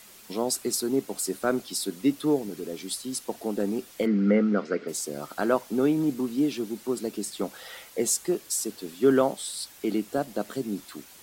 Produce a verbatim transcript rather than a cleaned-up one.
vengeance est sonnée pour ces femmes qui se détournent de la justice pour condamner elles-mêmes leurs agresseurs. Alors, Noémie Bouvier, je vous pose la question. Est-ce que cette violence est l'étape d'après MeToo ?